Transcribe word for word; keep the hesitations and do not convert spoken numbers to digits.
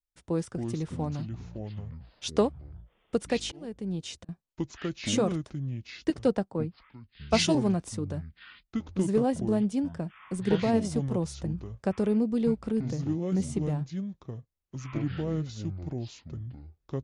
В поисках, в поисках телефона. телефона. Что? Подскочило это нечто. Подскочило Черт, это нечто. Ты кто такой? Пошел Черт. вон отсюда. Ты кто Взвелась такой? блондинка, сгребая Пошел всю простынь, отсюда. которой мы были укрыты, Взвелась на себя. Блондинка, сгребая всю простынь,